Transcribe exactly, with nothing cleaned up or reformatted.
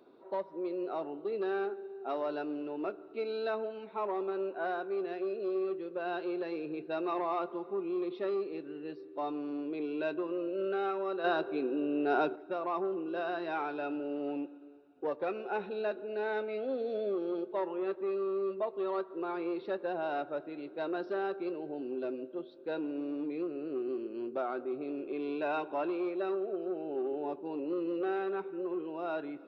قف من أرضنا أولم نمكن لهم حرما آمنا يجبى إليه ثمرات كل شيء رزقا من لدنا ولكن أكثرهم لا يعلمون وكم أهلكنا من قرية بطرت معيشتها فتلك مساكنهم لم تسكن من بعدهم إلا قليلا وكنا نحن الوارثون